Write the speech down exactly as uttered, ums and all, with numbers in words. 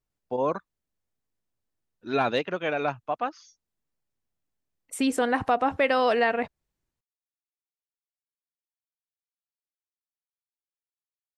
por la D, creo que eran las papas. Sí, son las papas, pero la